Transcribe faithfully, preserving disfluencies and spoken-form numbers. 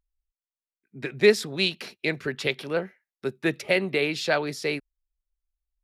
th this week in particular, the the ten days, shall we say